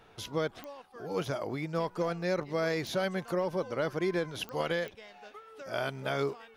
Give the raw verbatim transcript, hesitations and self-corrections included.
But what was that? A wee knock on there by Simon Crawford. The referee didn't spot it. And now